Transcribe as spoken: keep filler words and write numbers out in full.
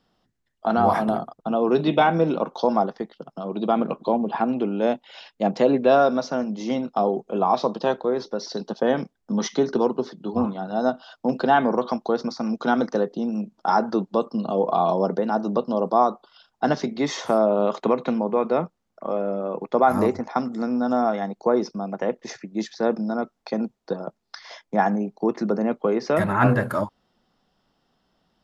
انا لوحده. انا انا اوريدي بعمل ارقام على فكره، انا اوريدي بعمل ارقام والحمد لله. يعني بتهيألي ده مثلا جين او العصب بتاعي كويس، بس انت فاهم مشكلتي برضو في الدهون. اه. يعني انا ممكن اعمل رقم كويس، مثلا ممكن اعمل ثلاثين عدة بطن او او اربعين عدة بطن ورا بعض. انا في الجيش آه، اختبرت الموضوع ده. آه، وطبعا لقيت اه. الحمد لله ان انا يعني كويس، ما ما تعبتش في الجيش بسبب ان انا كانت آه، يعني قوتي البدنيه كويسه. كان عندك اه